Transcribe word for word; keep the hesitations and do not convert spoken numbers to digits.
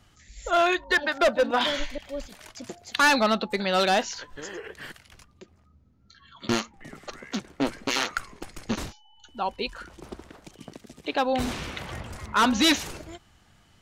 I'm gonna to pick middle, guys. Dau pick. Pick a boom. Am Ziv!